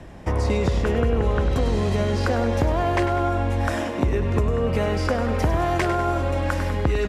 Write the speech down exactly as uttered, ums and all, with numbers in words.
其实我不敢想太多，也不敢想太多。